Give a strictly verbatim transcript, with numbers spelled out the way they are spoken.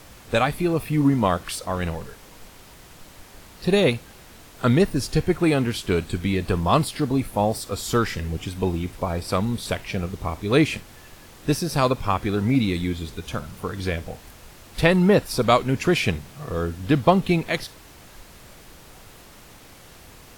that I feel a few remarks are in order. Today, a myth is typically understood to be a demonstrably false assertion which is believed by some section of the population. This is how the popular media uses the term. For example, ten myths about nutrition, or debunking ex-